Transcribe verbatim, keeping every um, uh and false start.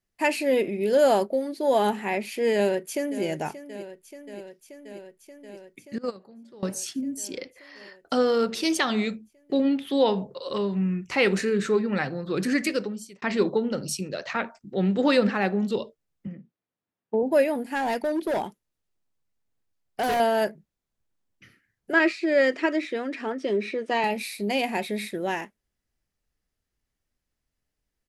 它是娱乐、工作还是清洁的？娱乐、工作、清洁，呃，偏向于工作，嗯，它也不是说用来工作，就是这个东西它是有功能性的，它我们不会用它来工作，嗯，不会用它来工作。对，呃，那是它的使用场景是在室内还是室外？